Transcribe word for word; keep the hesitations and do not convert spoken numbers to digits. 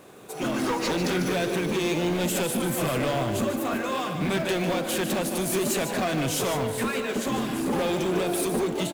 Und im Battle gegen mich hast du verloren. Mit dem Watchet hast du sicher keine Chance. Bro, du läufst so wirklich